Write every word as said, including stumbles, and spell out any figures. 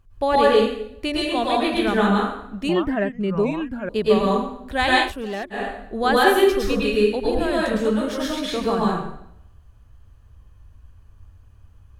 পরে তিনি comedy drama দিল ধড়কনে দো এবং ক্রাইম থ্রিলার ওয়াজির ছবিতে অভিনয়ের জন্য প্রশংসিত হন।